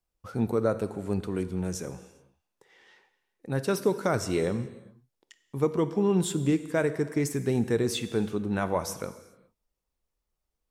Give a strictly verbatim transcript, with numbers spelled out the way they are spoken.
Încă o dată cuvântul lui Dumnezeu. În această ocazie vă propun un subiect care cred că este de interes și pentru dumneavoastră.